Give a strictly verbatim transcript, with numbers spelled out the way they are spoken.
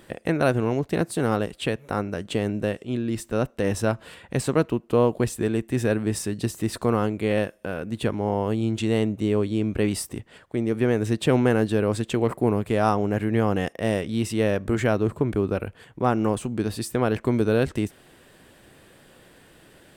entrate in una multinazionale, c'è tanta gente in lista d'attesa e soprattutto questi dell'I T service gestiscono anche eh, diciamo gli incidenti o gli imprevisti, quindi ovviamente se c'è un manager o se c'è qualcuno che ha una riunione e gli si è bruciato il computer, vanno subito a sistemare il computer del tizio.